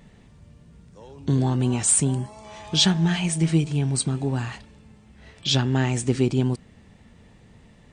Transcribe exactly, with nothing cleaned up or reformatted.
Um homem assim jamais deveríamos magoar, jamais deveríamos